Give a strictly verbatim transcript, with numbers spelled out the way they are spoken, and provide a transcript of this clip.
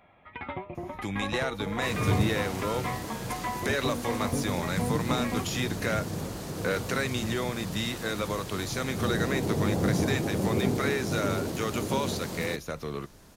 Un miliardo e mezzo di euro per la formazione, formando circa eh, tre milioni di eh, lavoratori. Siamo in collegamento con il presidente di Fondo Impresa, Giorgio Fossa, che è stato